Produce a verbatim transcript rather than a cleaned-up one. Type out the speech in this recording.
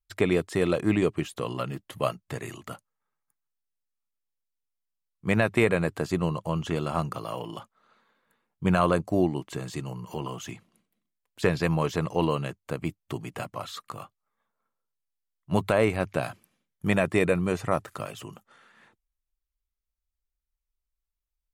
opiskelijat siellä yliopistolla nyt Vantterilta. Minä tiedän, että sinun on siellä hankala olla. Minä olen kuullut sen sinun olosi. Sen semmoisen olon, että vittu mitä paskaa. Mutta ei hätää. Minä tiedän myös ratkaisun.